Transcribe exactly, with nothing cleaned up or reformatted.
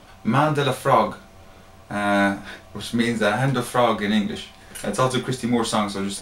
Man de la Frog, uh, which means a hand of frog in English. It's also a Christy Moore song, so just